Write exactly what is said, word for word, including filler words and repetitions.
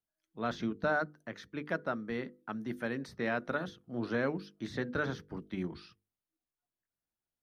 La ciutat explica també amb diferents teatres, museus i centres esportius.